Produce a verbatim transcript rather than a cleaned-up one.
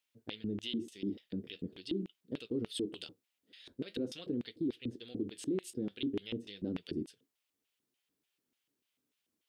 а именно действий конкретных людей, это тоже все туда. Давайте рассмотрим, какие, в принципе, могут быть следствия при принятии данной позиции.